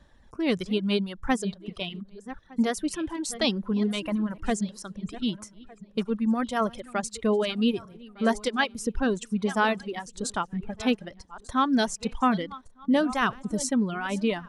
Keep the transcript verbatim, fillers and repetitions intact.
Clear that he had made me a present of the game, and as we sometimes think when we make anyone a present of something to eat, it would be more delicate for us to go away immediately, lest it might be supposed we desired to be asked to stop and partake of it. Tom thus departed, no doubt with a similar idea.